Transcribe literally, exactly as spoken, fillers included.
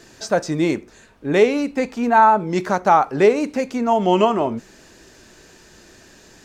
私たちに霊的な見方、霊的なものの